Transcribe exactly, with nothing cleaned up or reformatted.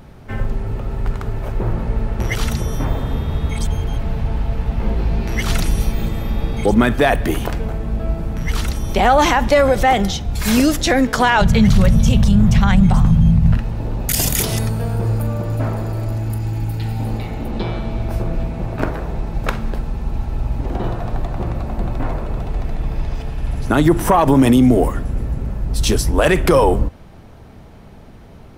What might that be? They'll have their revenge. You've turned Clouds into a ticking time bomb. It's not your problem anymore. Just let it go.